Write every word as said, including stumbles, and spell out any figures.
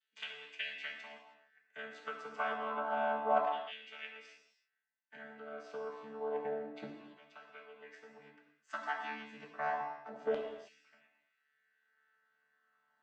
Changing talk and spent some time on uh, Rocky and Janus. And uh, so if you were going to the type that would make them weep, sometimes you're easy to cry. I'm afraid